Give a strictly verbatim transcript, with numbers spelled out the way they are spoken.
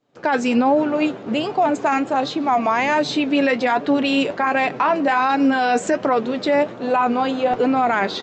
Cazinoului din Constanța și Mamaia și vilegiaturii care an de an se produce la noi în oraș.